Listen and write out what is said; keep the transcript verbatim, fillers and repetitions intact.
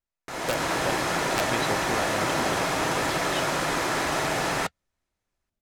对对，他可以说出来要处理很多的情绪。